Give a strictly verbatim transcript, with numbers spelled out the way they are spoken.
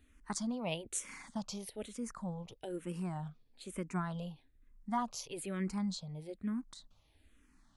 At any rate, that is what it is called over here, she said dryly. That is your intention, is it not?